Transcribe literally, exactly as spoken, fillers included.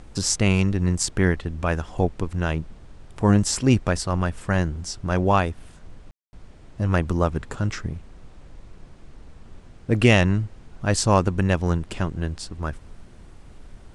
sustained and inspirited by the hope of night, for in sleep I saw my friends, my wife, and my beloved country. Again I saw the benevolent countenance of my